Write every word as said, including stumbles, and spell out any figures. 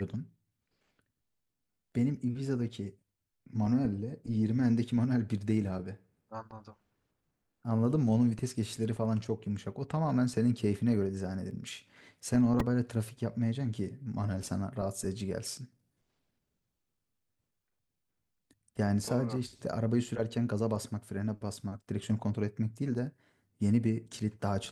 diyordum. Benim Ibiza'daki manuelle i yirmi N'deki manuel bir değil abi. Anladım. Anladın mı? Onun vites geçişleri falan çok yumuşak. O tamamen senin keyfine göre dizayn edilmiş. Sen o arabayla trafik yapmayacaksın ki manuel sana rahatsız edici gelsin. Yani sadece Doğru. işte arabayı sürerken gaza basmak, frene basmak, direksiyonu kontrol etmek değil de yeni bir kilit daha